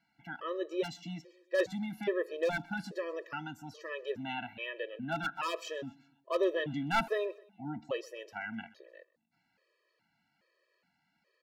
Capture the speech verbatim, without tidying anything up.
on the D S Gs. Guys, do me a favor, if you know, post it down in the comments. Let's try and give Matt a hand and another option other than do nothing or replace the entire mech unit.